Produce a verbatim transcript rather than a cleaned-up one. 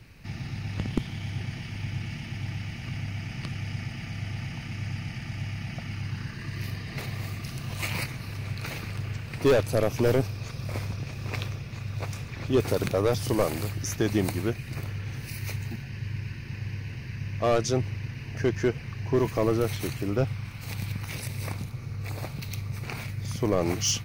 Diğer tarafları yeteri kadar sulandı. İstediğim gibi. Ağacın kökü kuru kalacak şekilde sulanmış.